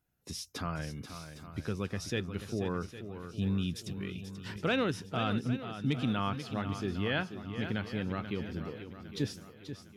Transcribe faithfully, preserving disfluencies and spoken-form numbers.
this time, because like I said before, he needs to be. But I noticed uh, Mickey Knox, Rocky says, yeah? Mickey Knox and Rocky opens the door. Just, just.